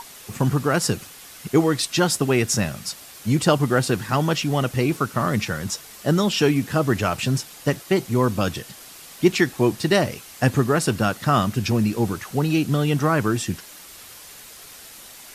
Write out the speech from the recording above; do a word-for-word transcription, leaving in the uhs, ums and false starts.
from Progressive. It works just the way it sounds. You tell Progressive how much you want to pay for car insurance, and they'll show you coverage options that fit your budget. Get your quote today at Progressive dot com to join the over twenty-eight million drivers who